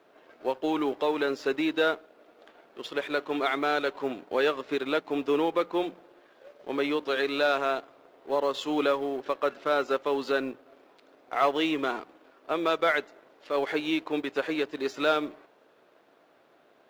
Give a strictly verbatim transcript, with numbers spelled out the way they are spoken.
وقولوا قولا سديدا يصلح لكم أعمالكم ويغفر لكم ذنوبكم ومن يطع الله ورسوله فقد فاز فوزا عظيما. أما بعد، فأحييكم بتحية الإسلام